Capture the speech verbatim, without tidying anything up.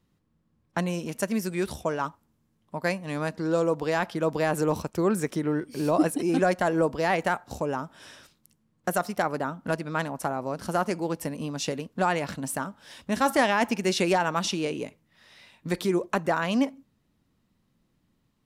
אני יצאתי מזוגיות חולה, אוקיי? אני אומרת לא לא בריאה, כי לא בריאה זה לא חתול, זה כאילו לא, אז היא לא הייתה לא בריאה, היא הייתה חולה. עזבתי את העבודה, לא יודעתי במה אני רוצה לעבוד, חזרתי לגור אצל אמא שלי, לא היה לי הכנסה, ונכנסתי לריאליטי כדי שיהיה לה מה שיהיה יהיה. וכאילו עדיין,